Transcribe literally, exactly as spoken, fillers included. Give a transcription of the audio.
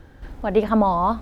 สวัสดีค่ะหมอ